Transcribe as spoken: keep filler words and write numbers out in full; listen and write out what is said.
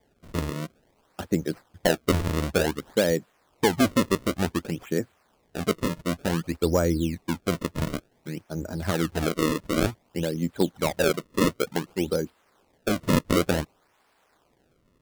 I think as David said, so this is a significant shift, and potentially changes the way we see and, and how we deliver it. You know, you talked about all the things that makes all those